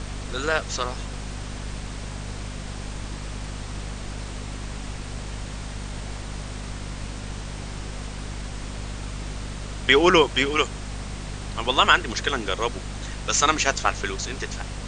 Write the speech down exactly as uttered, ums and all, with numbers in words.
لا بصراحة. بيقولوا بيقولوا. أنا والله ما عندي مشكلة نجربه، بس انا مش هدفع الفلوس، انت ادفع.